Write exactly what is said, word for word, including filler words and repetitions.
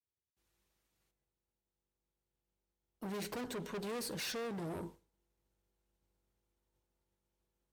We've got to produce a show now.